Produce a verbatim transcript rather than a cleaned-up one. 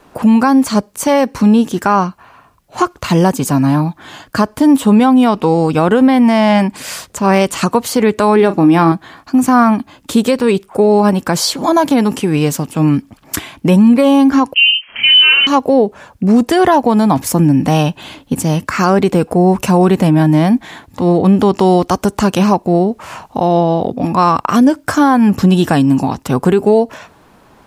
공간 자체의 분위기가 확 달라지잖아요. 같은 조명이어도 여름에는 저의 작업실을 떠올려 보면 항상 기계도 있고 하니까 시원하게 해놓기 위해서 좀 냉랭하고 하고 무드라고는 없었는데 이제 가을이 되고 겨울이 되면은 또 온도도 따뜻하게 하고 어 뭔가 아늑한 분위기가 있는 것 같아요. 그리고